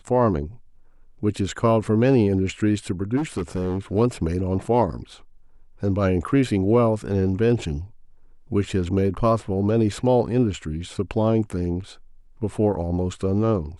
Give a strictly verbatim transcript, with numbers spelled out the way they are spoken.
farming, which is called for many industries to produce the things once made on farms, and by increasing wealth and invention, which has made possible many small industries supplying things before almost unknown.